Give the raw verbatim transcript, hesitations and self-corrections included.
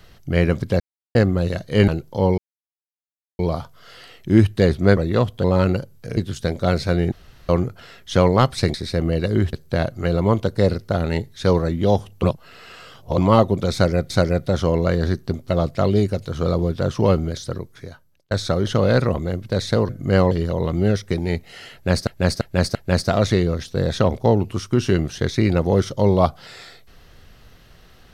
Meidän pitäisi enemmän ja enemmän olla yhteismeidän johtolaan yritysten kanssa, niin on, se on lapseksi se meidän yhteyttä. Meillä monta kertaa niin seuran johto on maakuntasarjatasolla ja sitten pelataan liigatasolla, voidaan Suomen mestaruksia. Tässä on iso ero. Meidän pitäisi seura- me olla myöskin niin näistä, näistä, näistä, näistä asioista ja se on koulutuskysymys ja siinä voisi olla